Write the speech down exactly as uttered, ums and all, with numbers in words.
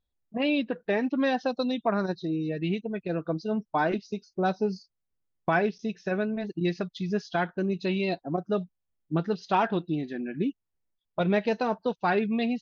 नहीं तो टेंथ में ऐसा तो नहीं पढ़ाना चाहिए यार, यही तो मैं कह रहा हूँ, कम से कम five six classes, five six seven में ये सब चीजें स्टार्ट करनी चाहिए, मतलब मतलब स्टार्ट होती हैं जनरली। पर मैं कहता हूँ अब तो फाइव में ही